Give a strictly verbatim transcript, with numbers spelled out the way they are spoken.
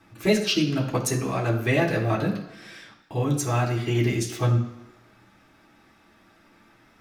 festgeschriebener prozentualer Wert erwartet. Und zwar die Rede ist von